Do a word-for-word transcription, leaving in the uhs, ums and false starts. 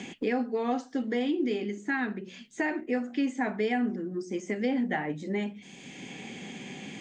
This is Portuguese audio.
Eu gosto bem dele, sabe? Sabe, eu fiquei sabendo, não sei se é verdade, né?